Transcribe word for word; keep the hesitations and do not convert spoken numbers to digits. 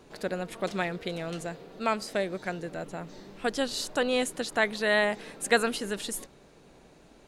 które na przykład mają pieniądze. Mam swojego kandydata. Chociaż to nie jest też tak, że zgadzam się ze wszystkim.